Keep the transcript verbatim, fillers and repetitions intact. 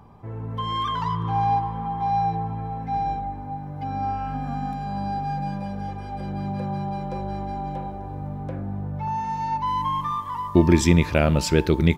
U blizini hrama Svetog Nikole